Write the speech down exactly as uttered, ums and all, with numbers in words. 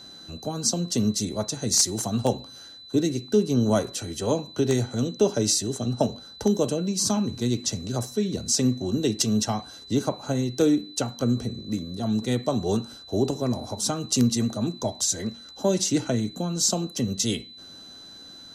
唔關心政治或者係小粉紅。佢哋亦都認為，除咗佢哋響都係小粉紅，通過咗呢三年嘅疫情以及非人性管理政策，以及係對習近平連任嘅不滿，好多個留學生漸漸咁覺醒，開始係關心政治。